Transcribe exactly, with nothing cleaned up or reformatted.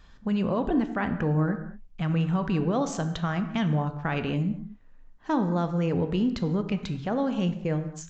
When you open the front door, and we hope you will sometime, and walk right in, how lovely it will be to look into yellow hayfields,